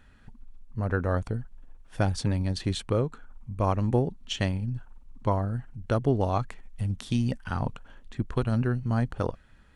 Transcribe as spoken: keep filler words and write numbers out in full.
muttered Arthur, fastening as he spoke, bottom bolt, chain, bar, double lock, and key out to put under my pillow.